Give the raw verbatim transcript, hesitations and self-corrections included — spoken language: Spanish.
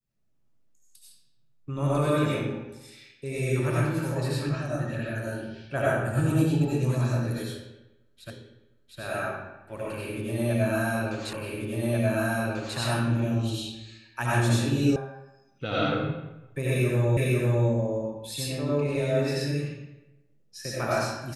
No todo el tiempo. Eh, los artistas franceses son bastante, la verdad. Y claro, no es un equipo que tiene bastante peso. O sea, porque viene a ganar los, porque viene a ganar los Champions años seguidos, Claro. pero, pero siento que a veces se pasa.